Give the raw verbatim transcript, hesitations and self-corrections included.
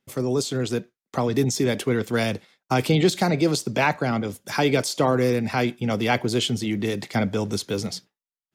for the listeners that probably didn't see that Twitter thread, uh, can you just kind of give us the background of how you got started and how, you know, the acquisitions that you did to kind of build this business?